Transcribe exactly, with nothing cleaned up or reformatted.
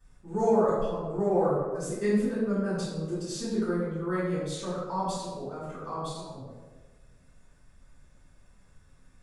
Roar upon roar, as the infinite momentum of the disintegrating uranium struck obstacle after obstacle.